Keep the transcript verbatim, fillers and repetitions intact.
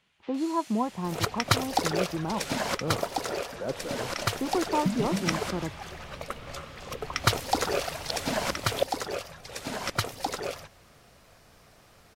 So you have more time to customize the Mickey Mouse. Oh, that's better. Supercharge your game's product.